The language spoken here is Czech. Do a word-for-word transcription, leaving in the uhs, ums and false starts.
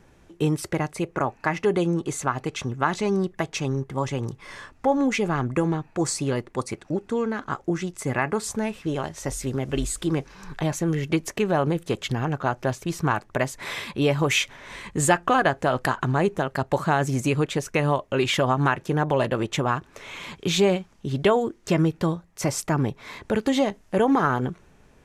Inspiraci pro každodenní i sváteční vaření, pečení, tvoření. Pomůže vám doma posílit pocit útulna a užít si radostné chvíle se svými blízkými. A já jsem vždycky velmi vděčná nakladatelství SmartPress, jehož zakladatelka a majitelka pochází z Jihočeského Lišova, Martina Boledovičová, že jdou těmito cestami. Protože román